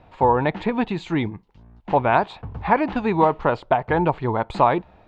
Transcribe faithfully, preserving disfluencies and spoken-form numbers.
for an activity stream. For that, head into the WordPress backend of your website